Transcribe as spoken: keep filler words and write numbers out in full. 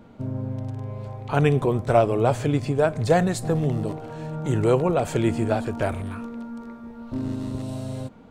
Han encontrado la felicidad ya en este mundo y luego la felicidad eterna.